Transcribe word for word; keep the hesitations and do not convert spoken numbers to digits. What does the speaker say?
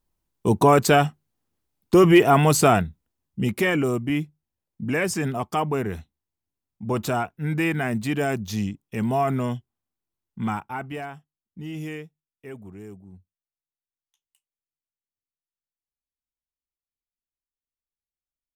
Okocha, Toby Amusan, Mikel Obi, Blessing Okagbere bụcha ndị Naịjirịa ji eme ọnụ ma abịa n'ihe egwuregwu.